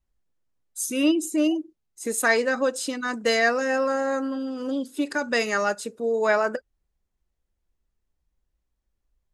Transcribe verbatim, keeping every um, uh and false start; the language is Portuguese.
Sim, sim. Se sair da rotina dela, ela não, não fica bem. Ela, tipo, ela.